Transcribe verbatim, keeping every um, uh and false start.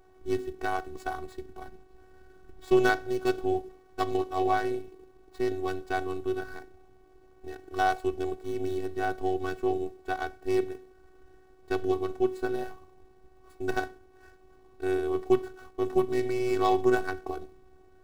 ยี่สิบเก้าถึงสามสิบ วันสุนัขนี่ก็ถูกกำหนดเอาไว้เช่นวันจันทร์วันพฤหัสเนี่ยล่าสุดเนี่ยเมื่อกี้มีญาติโทรมาช่วงจะอัดเทปเนี่ยจะบวชวันพุธซะแล้วนะเออวันพุธวันพุธไม่มีเราพฤหัสก่อน